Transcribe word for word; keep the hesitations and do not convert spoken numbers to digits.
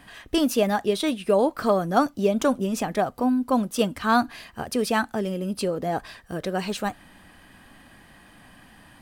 并且呢也是有可能严重影响着公共健康，呃，就像二零零九的呃这个 H 一